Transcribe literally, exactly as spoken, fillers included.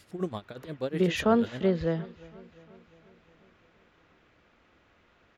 पूण म्हाका तें बरेंशें बिशॉन समजलें ना. फ्रेझर